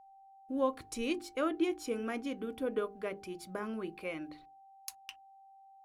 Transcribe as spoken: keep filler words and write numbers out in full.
Wuok tich e odiechieng' ma ji duto dokga tich bang' wikend.